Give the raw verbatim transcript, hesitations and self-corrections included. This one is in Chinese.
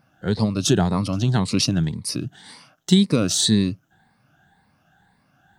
儿童的治疗当中经常出现的名词。第一个是